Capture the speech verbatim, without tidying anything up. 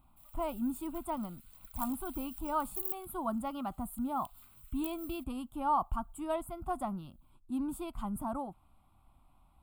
회 임시 회장은 장수 데이케어 신민수 원장이 맡았으며 비앤비 데이케어 박주열 센터장이 임시 간사로